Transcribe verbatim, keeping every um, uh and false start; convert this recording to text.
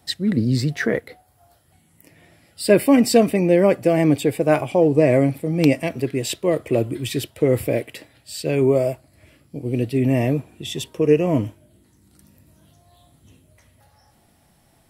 It's a really easy trick. So find something the right diameter for that hole there, and for me it happened to be a spark plug that was just perfect. So uh, what we're going to do now is just put it on.